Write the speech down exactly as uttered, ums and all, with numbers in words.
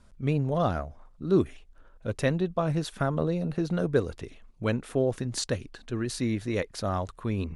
Meanwhile, Louis, attended by his family and his nobility, went forth in state to receive the exiled queen.